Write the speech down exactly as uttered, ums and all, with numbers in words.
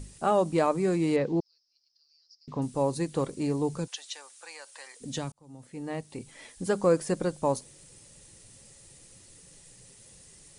a objavio je u kompozitor i Lukačićev prijatelj Giacomo Finetti, za kojeg se pretpostavlja